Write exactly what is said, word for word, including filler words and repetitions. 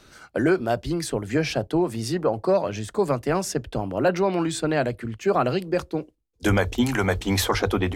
Le mapping sur le vieux château, visible encore jusqu'au vingt et un septembre. L'adjoint montluçonnais à la culture, Alric Berton. De mapping, le mapping sur le château des